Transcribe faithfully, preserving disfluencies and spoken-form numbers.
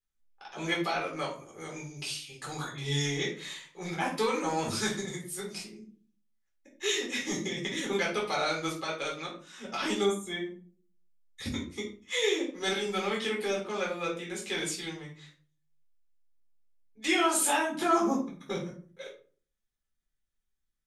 Un guepardo, no. Un, qué- ¿cómo que? Un gato, no. ¿Eso qué? Un gato parado en dos patas, ¿no? Ay, no sé. Me rindo, no me quiero quedar con la duda. Tienes que decirme. ¡Dios santo!